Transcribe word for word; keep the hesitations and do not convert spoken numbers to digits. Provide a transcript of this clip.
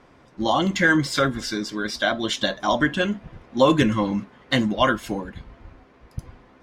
Long-term services were established at Alberton, Loganholme and Waterford.